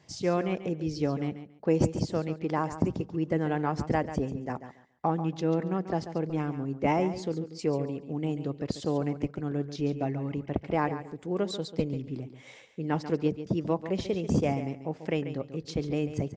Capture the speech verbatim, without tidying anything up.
Passione e visione, questi sono i pilastri che guidano la nostra azienda. Ogni giorno trasformiamo idee in soluzioni, unendo persone, tecnologie e valori per creare un futuro sostenibile. Il nostro obiettivo è crescere insieme, offrendo eccellenza ai